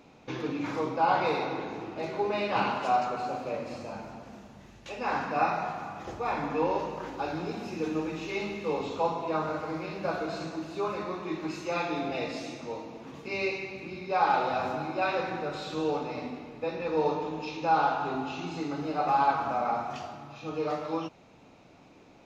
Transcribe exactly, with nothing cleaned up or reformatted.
Di ricordare è come è nata questa festa. È nata quando all'inizio del Novecento scoppia una tremenda persecuzione contro i cristiani in Messico e migliaia, migliaia di persone vennero trucidate, uccise in maniera barbara. Ci sono dei racconti